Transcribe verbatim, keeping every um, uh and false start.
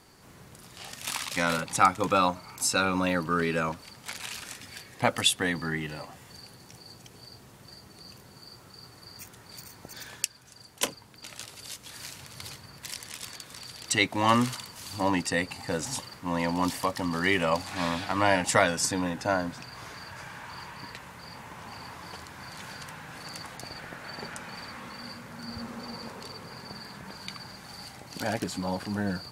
Got a Taco Bell seven layer burrito, pepper spray burrito. Take one, only take, because I only have one fucking burrito. Uh, I'm not gonna try this too many times. Yeah, I can smell it from here.